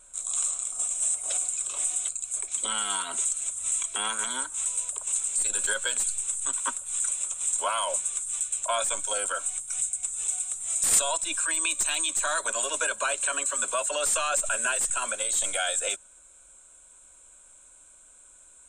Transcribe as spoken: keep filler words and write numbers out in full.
Mmm. Mm-hmm. See the drippage? Wow. Awesome flavor. Salty, creamy, tangy tart with a little bit of bite coming from the buffalo sauce. A nice combination, guys. A